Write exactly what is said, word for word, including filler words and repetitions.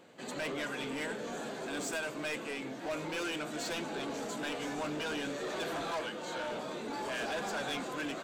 It's making everything here, and instead of making one million of the same things, it's making one million different products. So yeah, that's I think really cool.